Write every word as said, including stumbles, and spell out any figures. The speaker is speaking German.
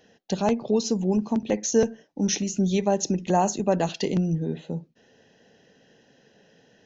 Drei große Wohnkomplexe umschließen jeweils mit Glas überdachte Innenhöfe.